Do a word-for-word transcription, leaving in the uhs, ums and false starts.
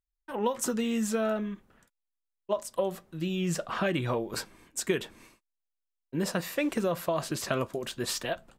lots of these, um, lots of these hidey holes. It's good. And this, I think, is our fastest teleport to this step.